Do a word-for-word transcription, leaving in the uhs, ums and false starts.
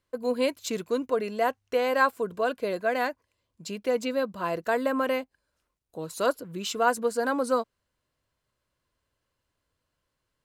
गुहेंत शिरकून पडिल्ल्या तेरा फुटबॉल खेळगड्यांक जितेजिवे भायर काडले मरे. कसोच विश्वास बसना म्हजो.